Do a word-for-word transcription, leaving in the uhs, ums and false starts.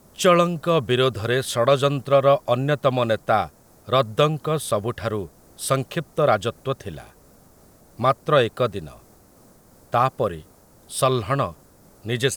ପିଚ୍ଚଳଙ୍କ ବିରୋଧରେ ଷଡ଼ଯନ୍ତ୍ରର ଅନ୍ୟତମ ନେତା ରଦ୍ଦଙ୍କ ସବୁଠାରୁ ସଂକ୍ଷିପ୍ତ ରାଜତ୍ୱ ଥିଲା, ମାତ୍ର ଏକ ଦିନ, ତା' ପରେ ସହ୍ଲଣ ନିଜେ